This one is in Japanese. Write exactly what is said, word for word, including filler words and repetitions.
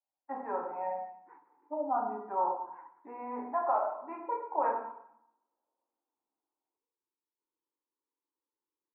ですよね。そうなんですよ。で、なんか、で、結構やっ